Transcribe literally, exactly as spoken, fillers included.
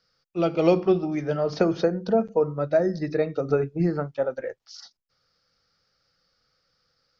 La calor produïda en el seu centre fon metalls i trenca els edificis encara drets.